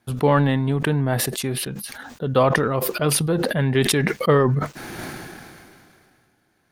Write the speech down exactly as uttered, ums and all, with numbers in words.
was born in Newton, Massachusetts, the daughter of Elizabeth and Richard Erb.